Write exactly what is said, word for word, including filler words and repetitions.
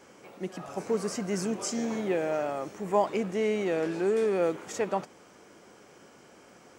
mais qui propose aussi des outils euh, pouvant aider euh, le chef d'entreprise